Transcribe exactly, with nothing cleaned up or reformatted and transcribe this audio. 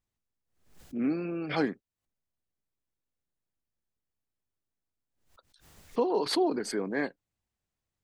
うーん、はい。そう、そうですよね。